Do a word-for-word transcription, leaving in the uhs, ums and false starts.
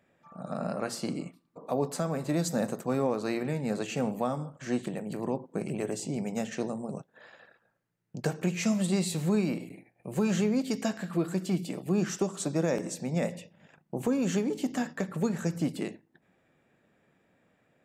России. А вот самое интересное – это твое заявление, зачем вам, жителям Европы или России, менять шило-мыло. Да при чем здесь вы? Вы живите так, как вы хотите. Вы что собираетесь менять? Вы живите так, как вы хотите.